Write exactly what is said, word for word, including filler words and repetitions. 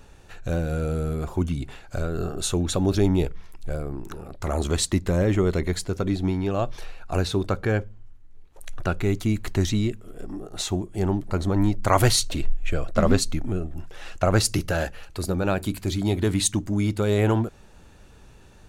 chodí. Jsou samozřejmě transvestité, že je, tak jak jste tady zmínila, ale jsou také také ti, kteří jsou jenom takzvaní travesti, že jo, travesti, mm-hmm. travestité, to znamená ti, kteří někde vystupují, to je jenom